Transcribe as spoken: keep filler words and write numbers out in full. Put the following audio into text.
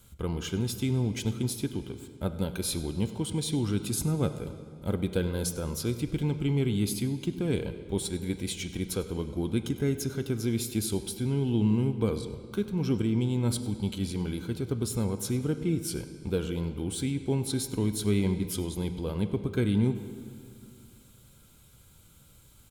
промышленности и научных институтов. Однако сегодня в космосе уже тесновато. Орбитальная станция теперь, например, есть и у Китая. После две тысячи тридцатого года китайцы хотят завести собственную лунную базу. К этому же времени на спутнике Земли хотят обосноваться европейцы. Даже индусы и японцы строят свои амбициозные планы по покорению